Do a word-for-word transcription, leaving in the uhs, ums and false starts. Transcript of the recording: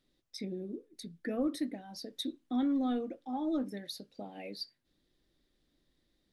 to, to go to Gaza, to unload all of their supplies